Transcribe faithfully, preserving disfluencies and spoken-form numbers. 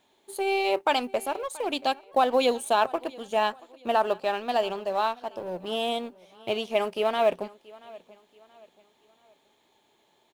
No sé, para empezar, no sé ahorita cuál voy a usar porque pues ya me la bloquearon, me la dieron de baja, todo bien. Me dijeron que iban a ver cómo